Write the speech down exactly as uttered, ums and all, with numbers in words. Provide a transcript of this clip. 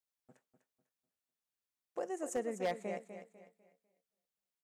Puedes hacer el viaje